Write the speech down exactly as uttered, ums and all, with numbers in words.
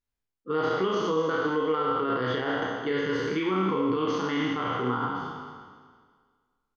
Les flors són de color blanc platejat i es descriuen com dolçament perfumades.